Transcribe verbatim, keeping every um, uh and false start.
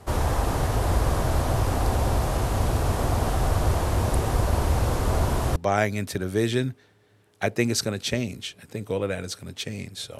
Buying into the vision, I think it's going to change. I think all of that is going to change. So.